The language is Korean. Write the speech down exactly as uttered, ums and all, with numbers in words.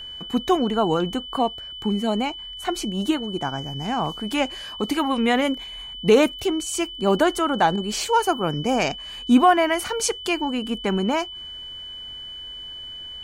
보통 우리가 월드컵 본선에 삼십이 개국이 나가잖아요. 그게 어떻게 보면은 네 팀씩 여덟 조로 나누기 쉬워서 그런데 이번에는 삼십 개국이기 때문에